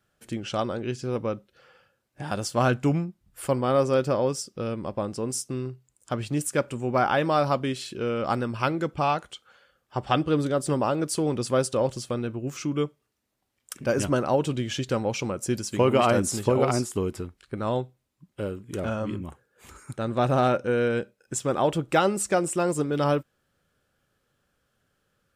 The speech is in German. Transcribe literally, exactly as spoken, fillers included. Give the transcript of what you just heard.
heftigen Schaden angerichtet hat, aber ja, das war halt dumm von meiner Seite aus, ähm, aber ansonsten habe ich nichts gehabt, wobei einmal habe ich äh, an einem Hang geparkt, habe Handbremse ganz normal angezogen, das weißt du auch, das war in der Berufsschule. Da ist ja. mein Auto, die Geschichte haben wir auch schon mal erzählt, deswegen Folge eins, nicht Folge eins, Leute. Genau. Äh, ja, ähm, wie immer. Dann war da, äh, ist mein Auto ganz, ganz langsam innerhalb